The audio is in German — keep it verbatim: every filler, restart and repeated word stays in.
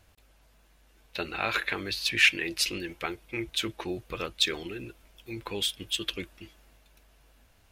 Danach kam es zwischen einzelnen Banken zu Kooperationen, um Kosten zu drücken.